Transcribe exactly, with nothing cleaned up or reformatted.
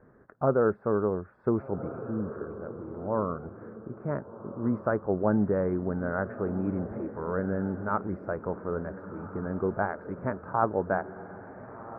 other sort of social behaviors that we learn. You can't recycle one day when they're actually needing paper and then not recycle for the next week and then go back. So you can't toggle back.